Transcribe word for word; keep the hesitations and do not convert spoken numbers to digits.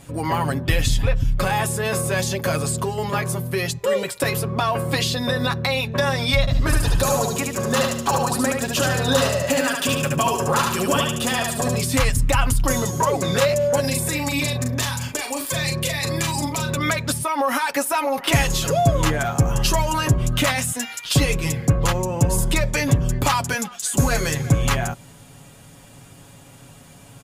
with my rendition. Class in session, cause of school I'm like some fish. Three mixtapes about fishing and I ain't done yet. Mister Go and get the net, always make the track lit. And I keep the boat rocking, white caps with these hits. Got them screaming broke neck when they see me at the dot. Back with Fat Cat Newton, about to make the summer hot, cause I'm gonna catch them. Yeah. Trolling, casting, jigging, skipping, popping, swimming. Yeah.